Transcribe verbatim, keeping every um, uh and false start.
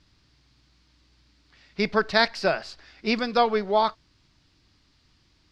He protects us. Even though we walk